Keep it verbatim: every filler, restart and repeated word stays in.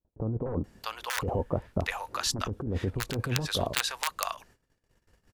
Tuo nyt on, nyt on tehokasta, tehokasta, mutta kyllä se suhteessa vakautta.